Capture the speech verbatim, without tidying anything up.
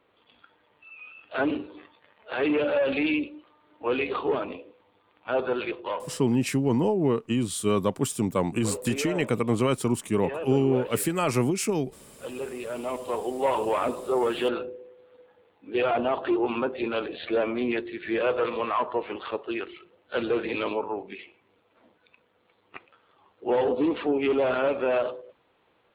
أن هيأ لي ولإخواني Слушал ничего нового из, допустим, там, из течения, которое называется русский рок. У Афина же вышел وأضيف إلى هذا